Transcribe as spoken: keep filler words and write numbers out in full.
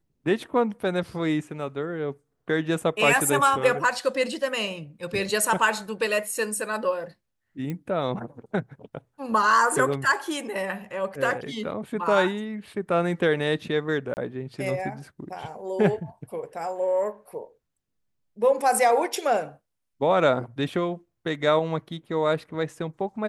Desde quando o Pelé foi senador, eu perdi essa parte Essa da é uma é a história. parte que eu perdi também. Eu perdi essa parte do Pelé sendo senador. Então, Mas é o que pelo, tá aqui, né? É o que tá é, aqui. então se tá Mas aí, se tá na internet, é verdade, a gente não se é, discute. tá louco, tá louco. Vamos fazer a última? Bora, deixa eu pegar uma aqui que eu acho que vai ser um pouco mais